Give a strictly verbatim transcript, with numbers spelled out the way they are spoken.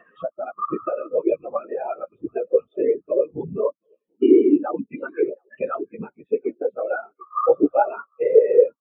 sacar a presidenta del gobierno balear, la presidenta del Consejo, todo el mundo, y la última que, que la última que sé que está ahora ocupada. Eh,